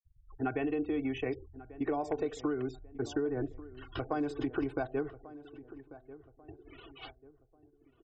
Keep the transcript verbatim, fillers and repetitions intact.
and I bend it into a U shape. You could also take screws and screw it in. I find this to be pretty effective.